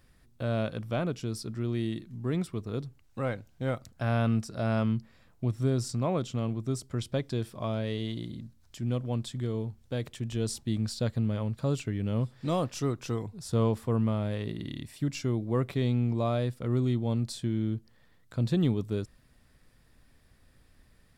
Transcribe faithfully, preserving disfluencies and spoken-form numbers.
uh, advantages it really brings with it. Right. Yeah. And um, with this knowledge now, with this perspective, I do not want to go back to just being stuck in my own culture, you know? No, true, true. So for my future working life, I really want to continue with this.